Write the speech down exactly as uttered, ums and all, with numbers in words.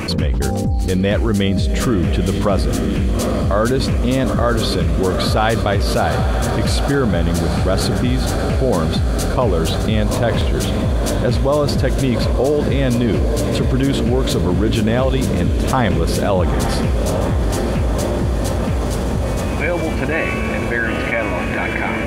maker, and that remains true to the present. Artist and artisan work side by side, experimenting with recipes, forms, colors, and textures, as well as techniques old and new, to produce works of originality and timeless elegance. Available today at barons catalog dot com.